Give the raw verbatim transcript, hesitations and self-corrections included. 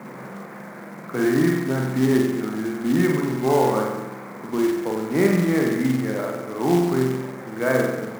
Кришна песню «Любимый бой» в исполнении лидера группы Гайден.